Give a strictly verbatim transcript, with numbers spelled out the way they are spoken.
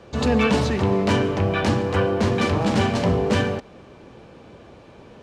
Tennessee.